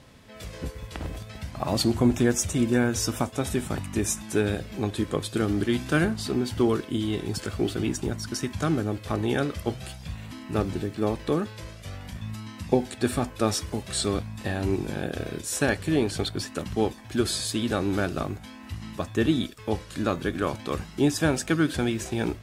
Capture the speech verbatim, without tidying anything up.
Ja, som kommenterats tidigare så fattas det ju faktiskt eh, någon typ av strömbrytare som det står i installationsanvisningen att det ska sitta mellan panel och laddregulator. Och det fattas också en eh, säkring som ska sitta på plussidan mellan batteri och laddregulator. I den svenska bruksanvisningen